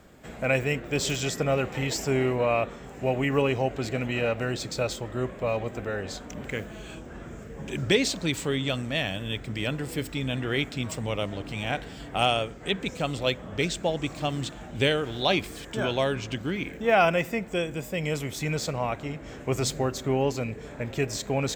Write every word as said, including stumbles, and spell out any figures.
And I think this is just another piece to uh, what we really hope is going to be a very successful group uh, with the Berries. Okay. Basically, for a young man, and it can be under fifteen, under eighteen from what I'm looking at, uh, it becomes like baseball becomes their life to yeah. a large degree. Yeah, and I think the, the thing is, we've seen this in hockey with the sports schools and, and kids going to